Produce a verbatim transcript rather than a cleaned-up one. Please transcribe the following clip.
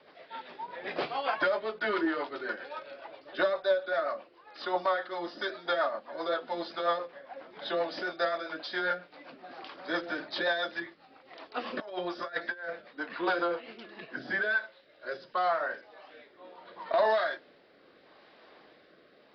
Double duty over there. Drop that down. Show Michael sitting down. Hold that poster up. Show him sitting down in the chair. Just the jazzy pose like that. The glitter. You see that? Aspiring. All right.